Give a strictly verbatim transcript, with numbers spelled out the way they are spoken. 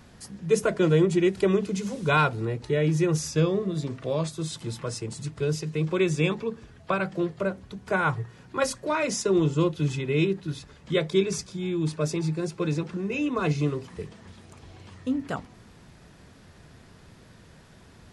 destacando aí um direito que é muito divulgado, né, que é a isenção nos impostos que os pacientes de câncer têm, por exemplo, para a compra do carro. Mas quais são os outros direitos e aqueles que os pacientes de câncer, por exemplo, nem imaginam que têm? Então,